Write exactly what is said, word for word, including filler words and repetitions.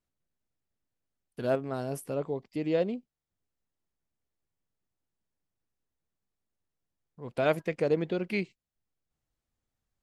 تلعب مع ناس تراكوة كتير يعني. وبتعرفي تتكلمي تركي؟